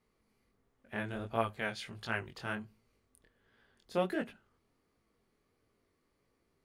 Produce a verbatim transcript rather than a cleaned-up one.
and another podcast from time to time. It's all good.